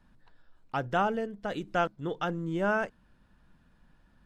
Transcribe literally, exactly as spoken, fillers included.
Adalen ta ita no anya